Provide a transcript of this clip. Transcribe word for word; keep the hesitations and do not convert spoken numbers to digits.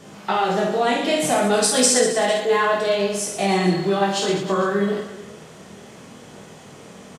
Uh, the blankets are mostly synthetic nowadays, and we'll actually burn